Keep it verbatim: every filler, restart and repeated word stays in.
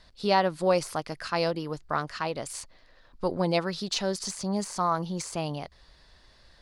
He had a voice like a coyote with bronchitis, but whenever he chose to sing his song, he sang it.